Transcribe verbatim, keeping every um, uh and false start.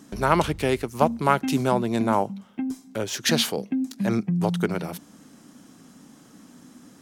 Met name gekeken, wat maakt die meldingen nou uh, succesvol? En wat kunnen we daar